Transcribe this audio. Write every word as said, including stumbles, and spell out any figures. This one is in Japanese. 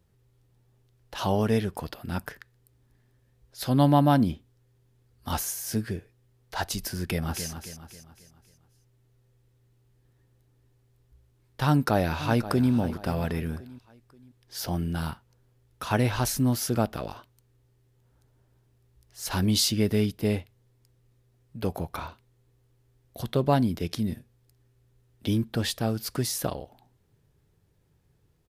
倒れることなく、そのままにまっすぐ立ち続けます。短歌や俳句にも歌われるそんな枯蓮の姿は、寂しげでいてどこか言葉にできぬ凛とした美しさを